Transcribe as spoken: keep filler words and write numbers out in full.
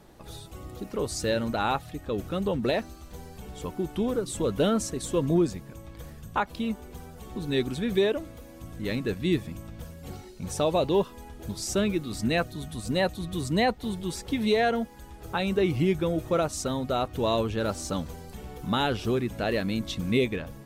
que trouxeram da África o candomblé, sua cultura, sua dança e sua música. Aqui, os negros viveram e ainda vivem. Em Salvador, no sangue dos netos, dos netos, dos netos dos que vieram, ainda irrigam o coração da atual geração, majoritariamente negra.